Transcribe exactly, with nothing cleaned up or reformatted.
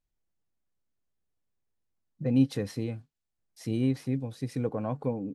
De Nietzsche, sí. Sí, sí, pues sí, sí lo conozco.